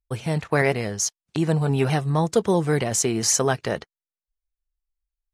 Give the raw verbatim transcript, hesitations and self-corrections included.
hint where it is, even when you have multiple vertices selected.